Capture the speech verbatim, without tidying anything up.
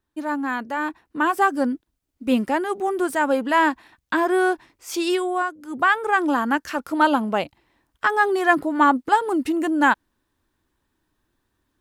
आंनि राङा दा मा जागोन? बेंकआनो बन्द जाबायब्ला आरो सि.इ.अ'.आ गोबां रां लाना खारखोमालांबाय, आं आंनि रांखौ माब्ला मोनफिनगोन ना?